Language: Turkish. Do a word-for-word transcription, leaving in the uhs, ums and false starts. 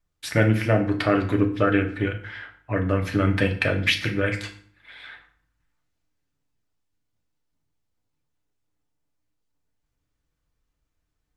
İslami falan bu tarz gruplar yapıyor. Oradan filan denk gelmiştir belki.